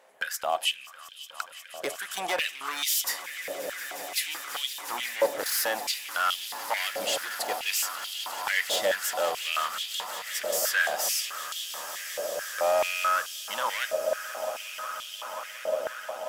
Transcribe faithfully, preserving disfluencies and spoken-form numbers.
best option. If we can get at least two point three more percent um, fog, we should be able to get this higher chance of um, success. But, uh, you know what?